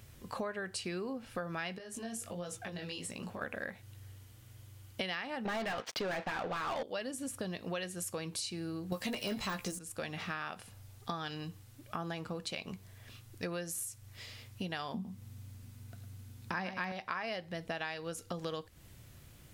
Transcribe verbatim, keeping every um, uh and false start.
quarter two for my business was an amazing quarter. And I had my notes too. I thought, wow, what is this going to, what is this going to, what kind of impact is this going to have on online coaching? It was, you know, I, I, I admit that I was a little